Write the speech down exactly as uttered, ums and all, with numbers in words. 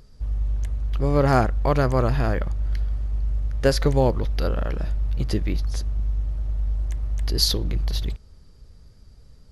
Vad var det här? Ja, det var det här, ja. Det ska vara blått där, eller? Inte vitt. Det såg inte snyggt.